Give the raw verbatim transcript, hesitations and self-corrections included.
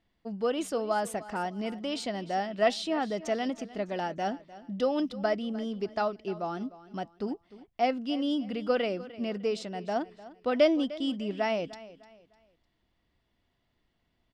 Borisova ಸಖಾ ನಿರ್ದೇಶನದ ರಷ್ಯಾದ ಚಲನಚಿತ್ರಗಳಾದ don't ಬರಿ ಮಿ ವಿತೌಟ್ ಇವಾನ್ ಮತ್ತು ಎವ್ಗೆನಿ ಗ್ರಿಗೊರೆವ್ ನಿರ್ದೇಶನದ ಪೊಡೆಲ್ನಿಕಿ ದಿ ರಯಟ್